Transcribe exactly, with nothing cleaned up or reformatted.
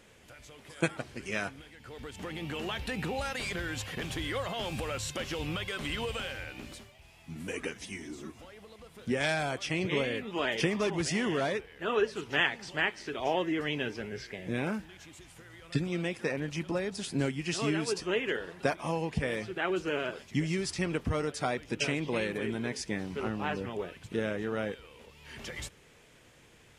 Yeah. Megacorp is bringing Galactic Gladiators into your home for a special Mega View event. Mega View. Yeah, Chainblade. Chainblade, Chainblade oh, was man. you, right? No, this was Max. Max did all the arenas in this game. Yeah? Didn't you make the energy blades? Or no, you just no, used... that was later. That, oh, okay. So that was a... You used him to prototype the, the Chainblade Chain in the next game. For the I remember. Plasma Wedge. Yeah, you're right.